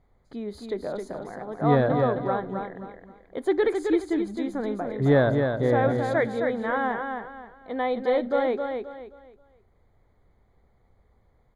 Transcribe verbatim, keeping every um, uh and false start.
excuse to go somewhere. Like, oh, yeah, I'm going to yeah. run here. It's a good it's excuse, a good excuse to, to do something by yourself. Yeah, yeah, so yeah, I would yeah. start doing that. And I and did, I did like, like